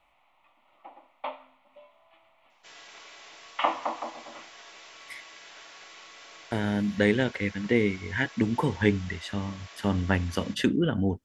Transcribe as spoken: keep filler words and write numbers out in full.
À, đấy là cái vấn đề hát đúng khẩu hình để cho tròn vành dọn chữ là một.